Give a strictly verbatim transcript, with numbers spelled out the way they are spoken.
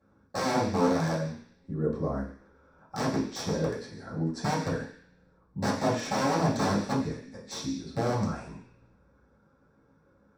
"Go ahead," he replied. "I'll give Charity. I will take her. But be sure and don't forget that she is mine."